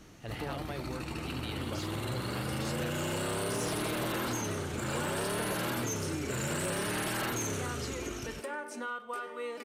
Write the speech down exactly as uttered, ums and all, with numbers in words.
and how my work in India must be in retrospect. But that's not what we're